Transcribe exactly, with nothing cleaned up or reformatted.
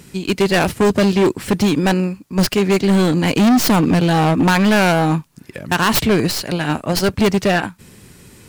i, i det der fodboldliv, fordi man måske i virkeligheden er ensom, eller mangler, er restløs, eller, og så bliver de der